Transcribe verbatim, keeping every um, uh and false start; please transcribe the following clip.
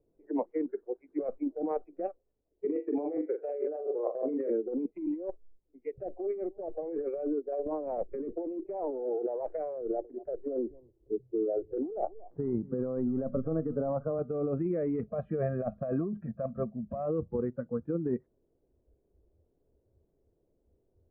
muchísima gente positiva asintomática, que en este momento está aislado con la familia del domicilio y que está cubierto a través de radio llamada telefónica o la bajada de la aplicación este, al celular. Sí, pero y la persona que trabajaba todos los días, hay espacios en la salud que están preocupados por esta cuestión de